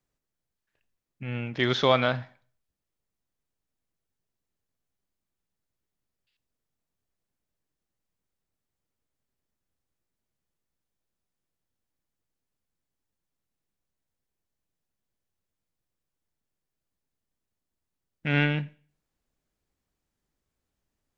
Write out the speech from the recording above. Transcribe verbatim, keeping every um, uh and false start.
嗯，比如说呢？嗯